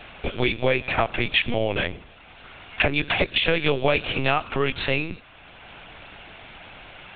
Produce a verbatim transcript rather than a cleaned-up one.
we wake up each morning. Can you picture your waking up routine?